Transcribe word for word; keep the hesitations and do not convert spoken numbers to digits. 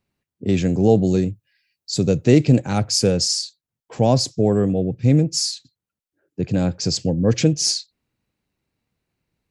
Asian globally, so that they can access cross-border mobile payments. They can access more merchants.